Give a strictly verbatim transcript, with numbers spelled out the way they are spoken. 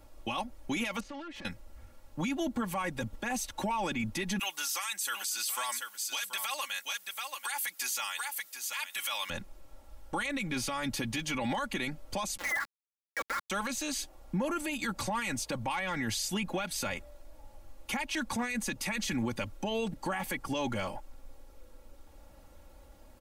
Well, we have a solution. We will provide the best quality digital design services from web development, web development, graphic design, graphic design, app development, branding design to digital marketing, plus services. Motivate your clients to buy on your sleek website. Catch your client's attention with a bold graphic logo.